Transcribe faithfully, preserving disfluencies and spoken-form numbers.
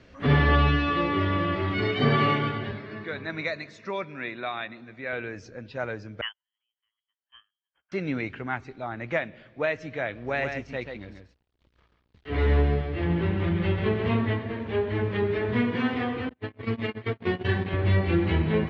Good, and then we get an extraordinary line in the violas and cellos and sinewy chromatic line. Again, where's he going? Where's, where's he, he taking, taking us? us?